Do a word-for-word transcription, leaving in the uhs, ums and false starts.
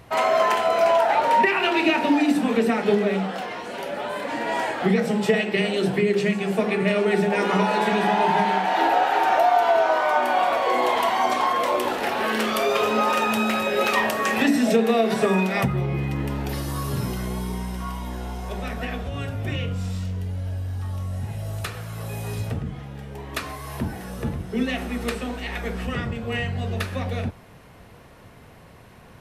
Now that we got the weed smokers out the way, we got some Jack Daniels, beer drinking, fucking hell-raising alcoholics in this motherfucker. This is a love song I wrote about that one bitch who left me for some Abercrombie wearing motherfucker.